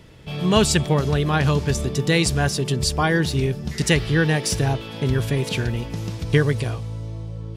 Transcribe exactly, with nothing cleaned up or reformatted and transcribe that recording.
Most importantly, my hope is that today's message inspires you to take your next step in your faith journey. Here we go.